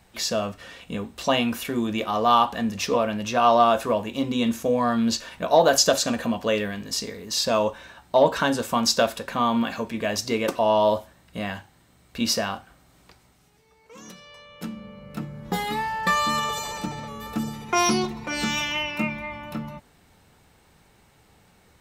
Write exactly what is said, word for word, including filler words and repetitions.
of, you know, playing through the Alap and the Chur and the Jala, through all the Indian forms. You know, all that stuff's going to come up later in the series. So all kinds of fun stuff to come. I hope you guys dig it all. Yeah. Peace out.